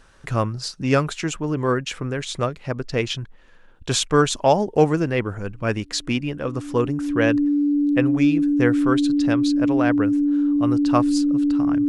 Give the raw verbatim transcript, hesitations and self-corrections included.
comes, the youngsters will emerge from their snug habitation, disperse all over the neighborhood by the expedient of the floating thread, and weave their first attempts at a labyrinth on the tufts of time.